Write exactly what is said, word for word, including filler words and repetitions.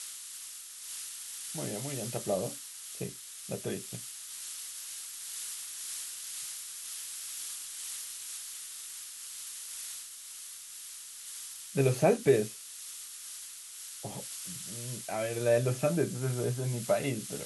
Muy bien, muy bien, te aplaudo. Sí, la te diste. De los Alpes. Oh, mm, a ver, la de los Andes, ese es, ese es mi país, pero